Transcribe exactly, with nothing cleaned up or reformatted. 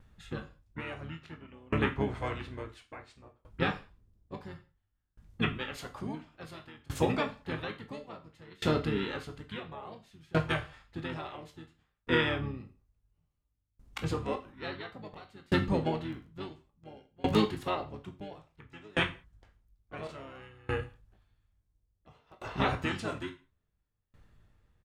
Shit. Men jeg har lige klippet noget underlæg på, for ligesom at spice den op. Ja, okay. Men altså cool, altså det, det fungerer, det er en rigtig god reportage, så det, altså, det giver meget, synes jeg, ja. Det det her afsnit. Øhm, altså, hvor, jeg, jeg kommer bare til at tænke på, hvor de ved, hvor, hvor ved de fra, hvor du bor? Jamen, det ved jeg ikke. Altså, øh, jeg har deltaget en del.